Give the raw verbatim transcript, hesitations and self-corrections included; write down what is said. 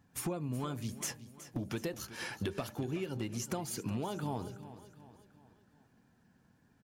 fois moins vite, ou peut-être de parcourir des distances moins grandes.